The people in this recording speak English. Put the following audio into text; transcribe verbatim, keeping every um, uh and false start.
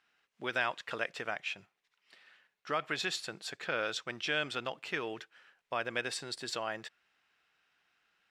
without collective action. Drug resistance occurs when germs are not killed by the medicines designed